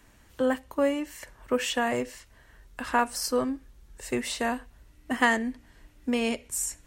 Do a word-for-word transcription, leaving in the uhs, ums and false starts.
Lecwydd, Rwsiaidd, Uchafswm, Ffiwsia, Mhen, Mêts,